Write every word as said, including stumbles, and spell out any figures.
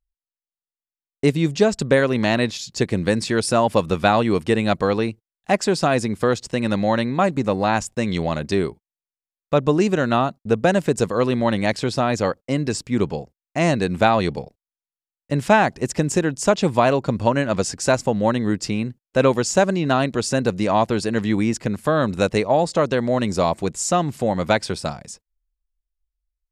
If you've just barely managed to convince yourself of the value of getting up early, exercising first thing in the morning might be the last thing you want to do. But believe it or not, the benefits of early morning exercise are indisputable and invaluable. In fact, it's considered such a vital component of a successful morning routine that over seventy-nine percent of the author's interviewees confirmed that they all start their mornings off with some form of exercise.